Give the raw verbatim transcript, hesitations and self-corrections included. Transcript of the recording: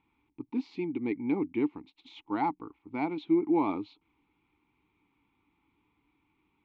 But this seemed to make no difference to Scrapper, for that is who it was.